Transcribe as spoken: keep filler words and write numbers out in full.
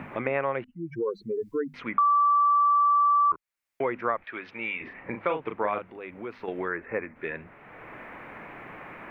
A man on a huge horse made a great sweep. The boy dropped to his knees and felt the broad blade whistle where his head had been.